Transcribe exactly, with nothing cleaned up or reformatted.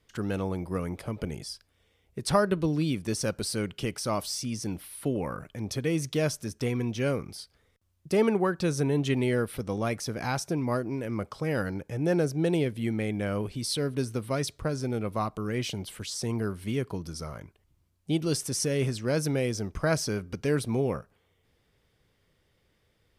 instrumental in growing companies. It's hard to believe this episode kicks off season four, and today's guest is Damon Jones. Damon worked as an engineer for the likes of Aston Martin and McLaren, and then, as many of you may know, he served as the vice president of operations for Singer Vehicle Design. Needless to say, his resume is impressive, but there's more.